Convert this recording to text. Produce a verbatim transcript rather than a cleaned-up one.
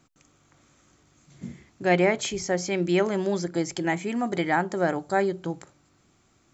горячий совсем белый музыка из кинофильма бриллиантовая рука ютуб